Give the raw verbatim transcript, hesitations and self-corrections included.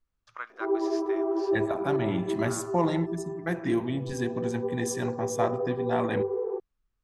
para lidar com esses temas. Exatamente, mas polêmica sempre vai ter. Eu vim dizer, por exemplo, que nesse ano passado teve na Alemanha